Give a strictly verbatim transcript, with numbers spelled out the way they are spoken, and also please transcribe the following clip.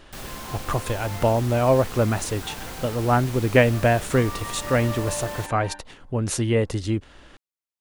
A prophet had borne the oracular message that the land would again bear fruit if a stranger was sacrificed once a year to Jupiter.